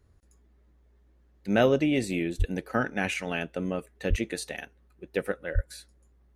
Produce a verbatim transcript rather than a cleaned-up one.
The melody is used in the current national anthem of Tajikistan, with different lyrics.